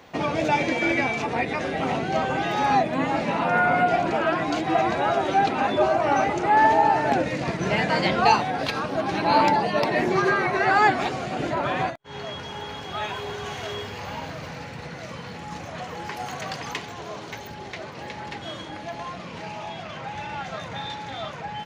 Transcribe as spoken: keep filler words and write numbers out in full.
झंडा